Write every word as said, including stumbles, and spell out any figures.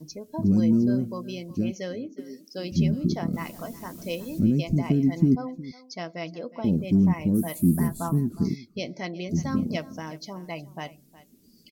chiếu khắp mười phương vô biên thế giới, rồi chiếu trở lại cõi phạm thế, hiện đại thần không, trở về nhiễu quanh bên phải Phật ba vòng, hiện thần biến xong nhập vào trong đảnh Phật.